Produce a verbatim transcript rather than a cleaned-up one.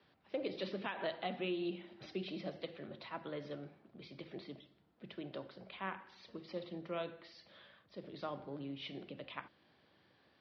I think it's just the fact that every species has different metabolism. We see differences between dogs and cats with certain drugs. So, for example, you shouldn't give a cat